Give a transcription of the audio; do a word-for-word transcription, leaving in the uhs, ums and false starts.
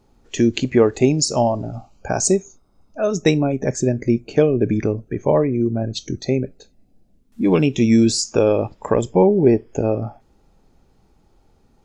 to keep your teams on uh, passive, else they might accidentally kill the beetle before you manage to tame it. You will need to use the crossbow with uh,